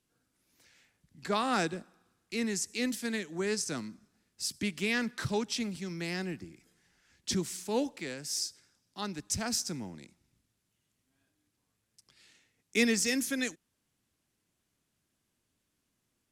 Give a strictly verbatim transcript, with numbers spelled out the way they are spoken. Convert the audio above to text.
God, in his infinite wisdom, began coaching humanity to focus on the testimony. In his infinite